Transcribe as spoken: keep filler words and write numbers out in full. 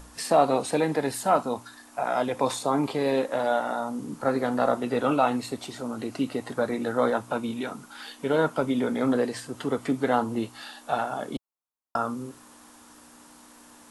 Esatto, se l'è interessato, eh, le posso anche ehm, pratica andare a vedere online se ci sono dei ticket per il Royal Pavilion. Il Royal Pavilion è una delle strutture più grandi eh, in- ehm,